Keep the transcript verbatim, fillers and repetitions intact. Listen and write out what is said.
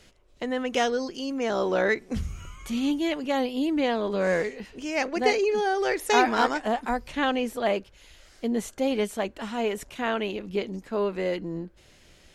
And then we got a little email alert. Dang it, we got an email alert. Yeah, what did that email alert say, our, Mama? Our, our county's like, in the state, it's like the highest county of getting COVID. And